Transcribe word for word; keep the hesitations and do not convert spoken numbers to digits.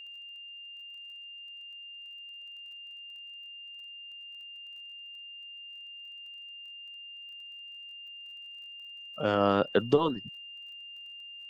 آه الضالي.